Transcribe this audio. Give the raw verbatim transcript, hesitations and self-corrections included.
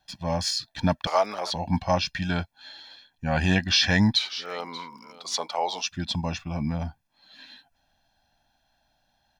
warst knapp dran, hast auch ein paar Spiele ja, hergeschenkt. Ähm, das Sandhausen-Spiel zum Beispiel hatten wir